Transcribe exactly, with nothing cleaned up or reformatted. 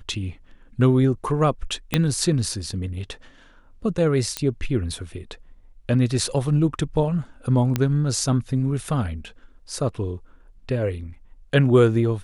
no real corrupt inner cynicism in it, but there is the appearance of it, and it is often looked upon among them as something refined, subtle, daring, and worthy of